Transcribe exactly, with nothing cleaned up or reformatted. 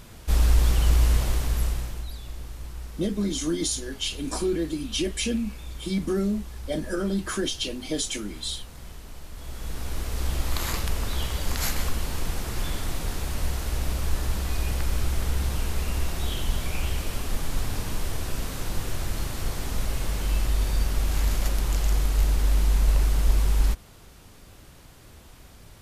Nibley's research included Egyptian, Hebrew, and early Christian histories.